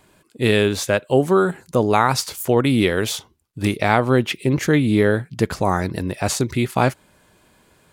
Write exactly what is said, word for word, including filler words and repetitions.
is that over the last forty years, the average intra-year decline in the S and P five